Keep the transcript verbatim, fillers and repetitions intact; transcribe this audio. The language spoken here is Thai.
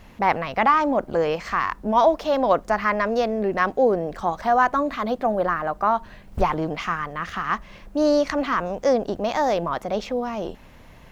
แบบไหนก็ได้หมดเลยค่ะหมอโอเคหมดจะทานน้ำเย็นหรือน้ำอุ่นขอแค่ว่าต้องทานให้ตรงเวลาแล้วก็อย่าลืมทานนะคะมีคำถามอื่นอีกไหมเอ่ยหมอจะได้ช่วย